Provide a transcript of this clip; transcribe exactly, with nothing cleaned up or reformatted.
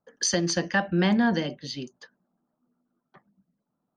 sense cap mena d'èxit.